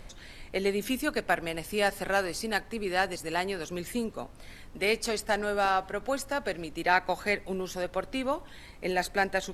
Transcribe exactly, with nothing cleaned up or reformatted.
El edificio que permanecía cerrado y sin actividad desde el año dos mil cinco. De hecho, esta nueva propuesta permitirá acoger un uso deportivo en las plantas